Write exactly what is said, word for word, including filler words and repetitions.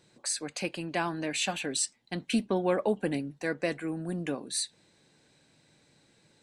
were taking down their shutters, and people were opening their bedroom windows.